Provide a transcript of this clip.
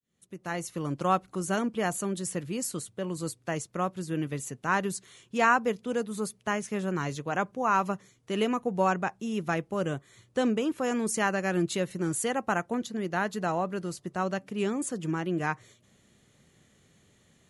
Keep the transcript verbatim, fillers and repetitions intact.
Hospitais filantrópicos, a ampliação de serviços pelos hospitais próprios e universitários e a abertura dos hospitais regionais de Guarapuava, Telêmaco Borba e Ivaiporã. Também foi anunciada a garantia financeira para a continuidade da obra do Hospital da Criança de Maringá.